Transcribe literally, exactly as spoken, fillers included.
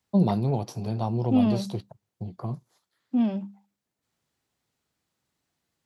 그건 맞는 것 같은데 나무로 만들 음. 수도 있다 보니까. 음.